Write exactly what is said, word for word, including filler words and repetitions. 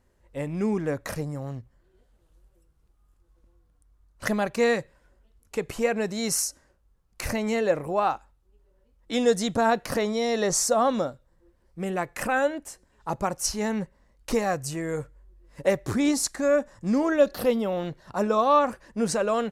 Et nous le craignons. Remarquez que Pierre ne dit « craignez le roi ». Il ne dit pas « craignez les hommes », mais la crainte appartient qu'à Dieu. Et puisque nous le craignons, alors nous allons